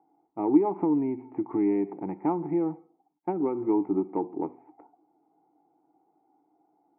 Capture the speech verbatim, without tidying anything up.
Uh, we also need to create an account here, and let's go to the top left.